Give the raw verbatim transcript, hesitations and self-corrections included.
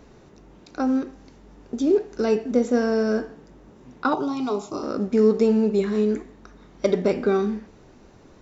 um do you like there's a outline of a building behind at the background